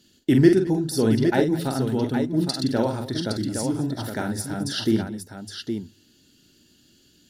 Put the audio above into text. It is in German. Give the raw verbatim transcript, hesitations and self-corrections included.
Im Mittelpunkt sollen die Eigenverantwortung und die dauerhafte Stabilisierung Afghanistans stehen.